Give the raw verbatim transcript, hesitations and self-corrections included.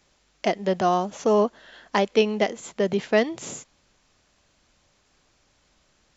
at the door so I think that's the difference